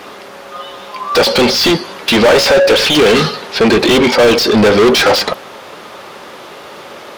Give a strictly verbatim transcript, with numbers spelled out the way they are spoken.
Das Prinzip "die Weisheit der Vielen" findet ebenfalls in der Wirtschaft